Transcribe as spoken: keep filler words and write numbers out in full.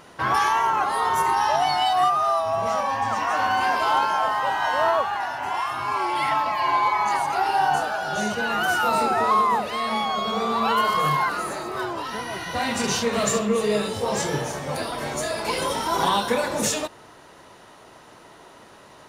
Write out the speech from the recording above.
Tańczy, śpiewa, żongluje, tworzy. A Kraków się